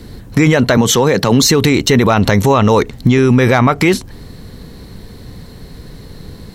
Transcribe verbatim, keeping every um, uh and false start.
ghi nhận tại một số hệ thống siêu thị trên địa bàn thành phố Hà Nội như Mega Market,